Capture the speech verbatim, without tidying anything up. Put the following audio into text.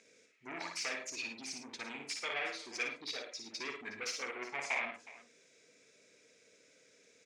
Buch zeigt sich in diesem Unternehmensbereich für sämtliche Aktivitäten in Westeuropa verantwortlich.